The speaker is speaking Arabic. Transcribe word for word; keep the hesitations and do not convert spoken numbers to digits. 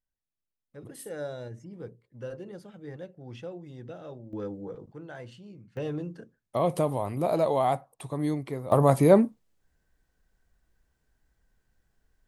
يا باشا سيبك، ده دنيا صاحبي هناك وشوي بقى و- و- وكنا عايشين، فاهم انت. اه طبعا، لا لا، وقعدت كام يوم كده، اربع ايام.